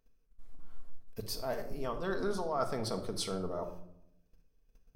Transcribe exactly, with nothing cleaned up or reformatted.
it's, I, you know, there, there's a lot of things I'm concerned about.